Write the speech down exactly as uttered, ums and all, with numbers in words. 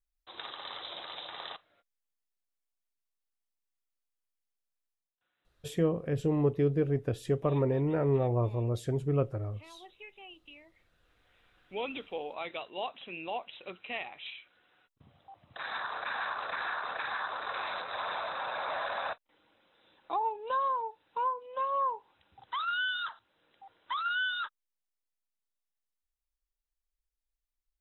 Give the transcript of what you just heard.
L'opressió és un motiu d'irritació permanent en les relacions bilaterals. Wonderful, I got lots and lots of cash. Oh no, oh no.